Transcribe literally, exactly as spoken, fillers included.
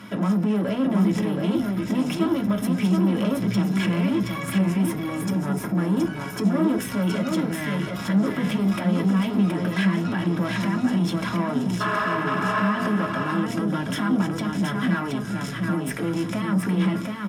របស់ វី អូ เอ នៅរាត្រីនេះយើងខ្ញុំមានបទសម្ភាសន៍ វី អូ เอ ប្រចាំខែស្រីស្រីសម្លេងចំនួនថ្មីជាមួយលោកស្រីអិតចង្អាអនុប្រធានការិយាល័យវិទ្យាឋានបរិវត្តកម្ម Digital ការទៅវត្តមានលោក Donald Trump បានចាប់ដាក់ហើយដោយស្គ្រីនការអំពីហេតុការណ៍